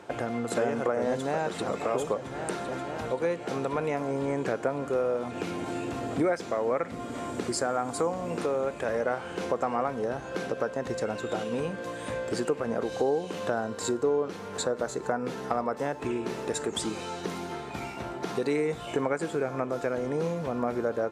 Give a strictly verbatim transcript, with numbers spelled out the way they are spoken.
dan saya pelayanannya juga bagus kok. Oke teman-teman yang ingin datang ke U S Power bisa langsung ke daerah Kota Malang ya, tepatnya di Jalan Sutami. Di situ banyak ruko dan di situ saya kasihkan alamatnya di deskripsi. Jadi terima kasih sudah menonton channel ini. Mohon maaf bila ada